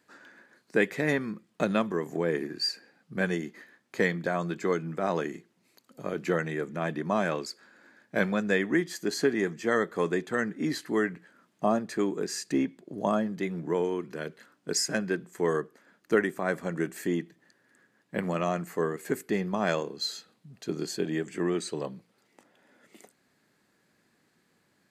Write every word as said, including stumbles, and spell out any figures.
They came a number of ways. Many came down the Jordan Valley, a journey of ninety miles, and when they reached the city of Jericho, they turned eastward onto a steep, winding road that ascended for thirty-five hundred feet and went on for fifteen miles to the city of Jerusalem.